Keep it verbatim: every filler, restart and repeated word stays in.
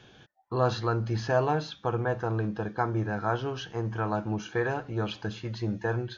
Les lenticel·les permeten l'intercanvi de gasos entre l'atmosfera i els teixits interns